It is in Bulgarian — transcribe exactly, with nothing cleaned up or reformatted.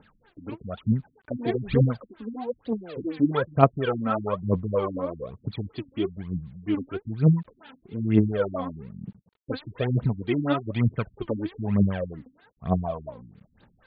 друг начин. Филмът е сатира на социалистическия бюрократизъм и през последната година, година след като това беше споменал